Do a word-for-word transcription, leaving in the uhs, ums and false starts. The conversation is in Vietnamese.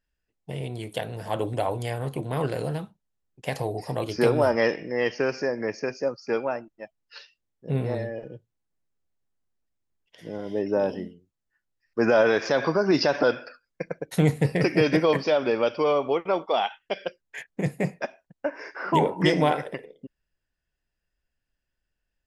Mấy nhiều trận họ đụng độ nhau, nói chung máu lửa lắm, kẻ thù không đội trời Sướng chung mà, mà. ngày ngày xưa xem ngày xưa xem sướng mà anh nhỉ. Nghe, Ừ. ờ, bây giờ thì bây giờ là xem không khác gì tra tấn, thức đêm thức hôm xem để mà thua bốn năm quả. nhưng Khổ nhưng kinh. mà